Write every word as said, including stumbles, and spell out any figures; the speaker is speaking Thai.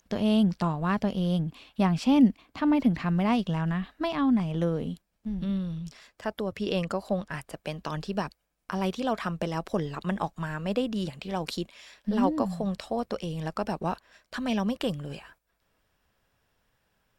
ตัวเองต่อว่าตัวเองอย่างเช่นทำไมถึงทำไม่ได้อีกแล้วนะไม่เอาไหนเลยอืมถ้าตัวพี่เองก็คงอาจจะเป็นตอนที่แบบอะไรที่เราทำไปแล้วผลลัพธ์มันออกมาไม่ได้ดีอย่างที่เราคิดเราก็คงโทษตัวเองแล้วก็แบบว่าทำไมเราไม่เก่งเลยอ่ะ